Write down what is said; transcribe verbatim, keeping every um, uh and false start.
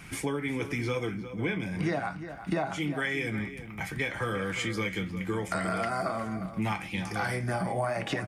flirting with these other women. Yeah, yeah. Jean Grey and I forget her. She's like a girlfriend. Um, not him. I know. Why I can't